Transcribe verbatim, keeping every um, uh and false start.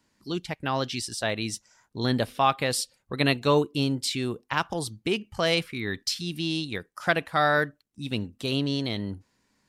Glue Technology Society's Linda Faucus. We're going to go into Apple's big play for your T V, your credit card, even gaming and